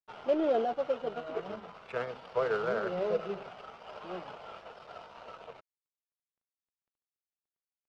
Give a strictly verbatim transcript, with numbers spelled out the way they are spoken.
Giant spider there.